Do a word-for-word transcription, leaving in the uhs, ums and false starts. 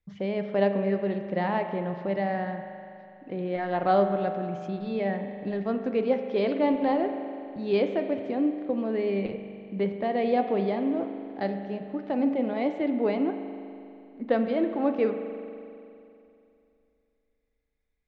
no sé, fuera comido por el Kraken o fuera eh, agarrado por la policía. En el fondo tú querías que él ganara y esa cuestión como de, de estar ahí apoyando al que justamente no es el bueno, también como que